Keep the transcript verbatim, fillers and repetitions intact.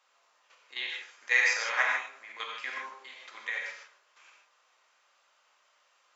If there's a line, we will queue it to death.